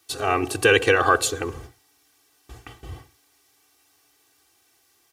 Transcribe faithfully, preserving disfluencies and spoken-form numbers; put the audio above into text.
um, to dedicate our hearts to him.